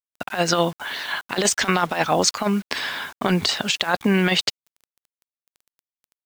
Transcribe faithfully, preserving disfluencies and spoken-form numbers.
Also alles kann dabei rauskommen und starten möchte